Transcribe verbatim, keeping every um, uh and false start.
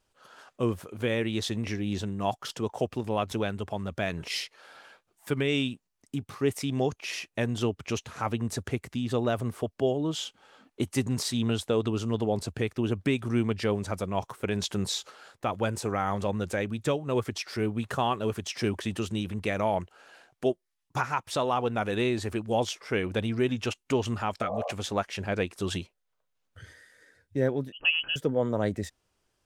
of various injuries and knocks to a couple of the lads who end up on the bench. For me, he pretty much ends up just having to pick these eleven footballers. It didn't seem as though there was another one to pick. There was a big rumour Jones had a knock, for instance, that went around on the day. We don't know if it's true. We can't know if it's true because he doesn't even get on. But perhaps allowing that it is, if it was true, then he really just doesn't have that much of a selection headache, does he? Yeah, well, just the one that I disagree